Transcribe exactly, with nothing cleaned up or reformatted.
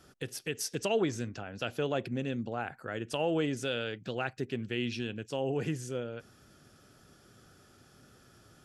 It's it's it's always end times. I feel like Men in Black, right? It's always a galactic invasion. It's always a